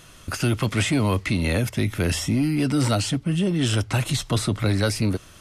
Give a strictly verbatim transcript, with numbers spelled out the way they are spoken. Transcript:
których poprosiłem o opinię w tej kwestii, jednoznacznie powiedzieli, że taki sposób realizacji inwestycji